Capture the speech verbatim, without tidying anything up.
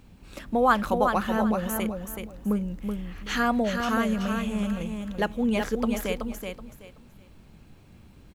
เมื่อวานเขาบอกว่าห้าโมงเสร็จมึงห้าโมงผ้ายังไม่แห้งเลยแล้วพรุ่งนี้คือต้องเซต